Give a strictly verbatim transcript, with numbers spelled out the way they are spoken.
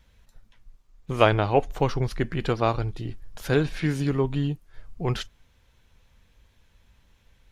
Seine Hauptforschungsgebiete waren die Zellphysiologie und